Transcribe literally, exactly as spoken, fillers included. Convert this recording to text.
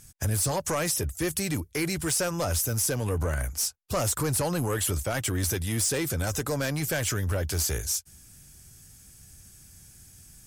And it's all priced at fifty to eighty percent less than similar brands. Plus, Quince only works with factories that use safe and ethical manufacturing practices.